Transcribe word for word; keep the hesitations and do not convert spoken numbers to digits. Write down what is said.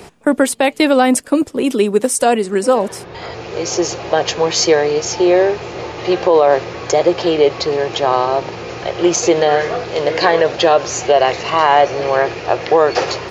Her perspective aligns completely with the study's results. This is much more serious here. People are dedicated to their job, at least in the, in the kind of jobs that I've had and where I've worked.